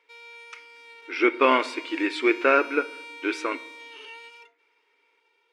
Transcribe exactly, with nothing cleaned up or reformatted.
Je pense qu'il est souhaitable de s'en...